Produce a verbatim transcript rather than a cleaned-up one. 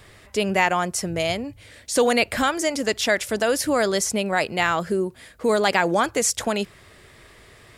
that on to men. So when it comes into the church, for those who are listening right now, who who are like, I want this twenty